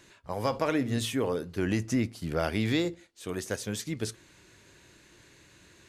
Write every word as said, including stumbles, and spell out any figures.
Alors on va parler bien sûr de l'été qui va arriver sur les stations de ski, parce que